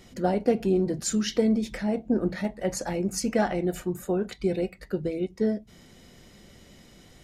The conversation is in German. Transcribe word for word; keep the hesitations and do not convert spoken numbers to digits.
weitergehende Zuständigkeiten und hat als einziger eine vom Volk direkt gewählte